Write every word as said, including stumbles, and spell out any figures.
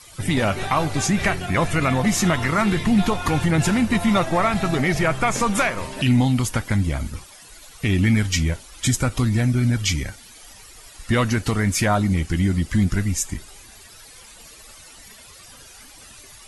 Fiat Autosica ti offre la nuovissima Grande Punto con finanziamenti fino a quarantadue mesi a tasso zero. Il mondo sta cambiando e l'energia ci sta togliendo energia. Piogge torrenziali nei periodi più imprevisti.